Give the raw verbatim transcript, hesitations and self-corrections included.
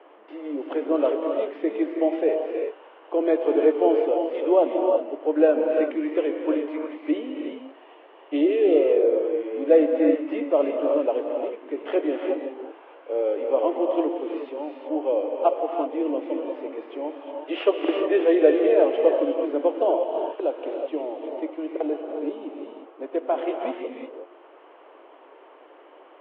dit au président de la République, c'est qu'il pensait commettre des réponses idoines aux problèmes sécuritaires et politiques du pays. Et euh, il a été dit par les présidents de la République que très bientôt, euh, il va rencontrer l'opposition pour euh, approfondir l'ensemble de ces questions. Du choc décidé jaillit la lumière, je crois que c'est le plus important. La question de sécurité à l'est du pays n'était pas réduite